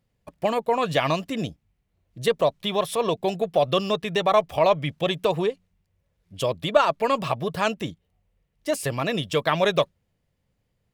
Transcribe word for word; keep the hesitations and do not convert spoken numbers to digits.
ଆପଣ କ'ଣ ଜାଣନ୍ତିନି ଯେ ପ୍ରତିବର୍ଷ ଲୋକଙ୍କୁ ପଦୋନ୍ନତି ଦେବାର ଫଳ ବିପରୀତ ହୁଏ? ଯଦିବା ଆପଣ ଭାବୁଥାନ୍ତି ଯେ ସେମାନେ ନିଜ କାମରେ ଦ